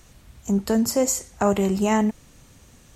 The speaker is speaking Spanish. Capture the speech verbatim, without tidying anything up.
Entonces Aureliano